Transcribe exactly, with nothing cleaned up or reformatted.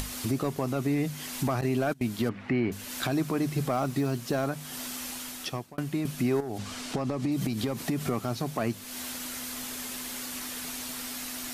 ଅଧିକ ପଦବୀ ବାହାରିଲା ବିଜ୍ଞପ୍ତି। ଖାଲି ପଡ଼ିଥିବା ଦୁଇ ହଜାର ଛପନଟି ପିଓ ପଦବୀ ବିଜ୍ଞପ୍ତି ପ୍ରକାଶ ପାଇ